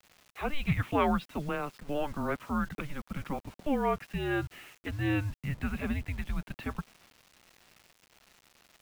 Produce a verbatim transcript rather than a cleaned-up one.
how do you get your flowers to last longer? I've heard, you know, put a drop of Clorox in, and then it, does it have anything to do with the temperature?